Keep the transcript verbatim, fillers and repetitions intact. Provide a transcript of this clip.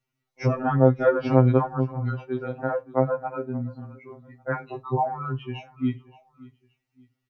چون عملکرد شاهدان نشانش پیدا کرد، فرد نشده میزان جزئی، فکت و تعامل چشمگیر